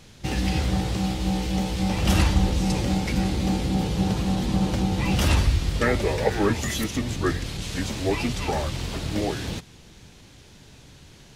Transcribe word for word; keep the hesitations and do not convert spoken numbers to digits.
Panther Operation Systems ready. East Merchant Prime deploying.